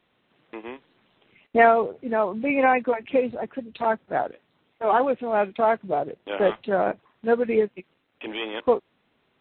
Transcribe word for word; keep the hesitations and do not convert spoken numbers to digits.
Mm-hmm. Now, you know, being an ongoing case, I couldn't talk about it. So I wasn't allowed to talk about it. Uh-huh. But uh, nobody has... Convenient. Quote,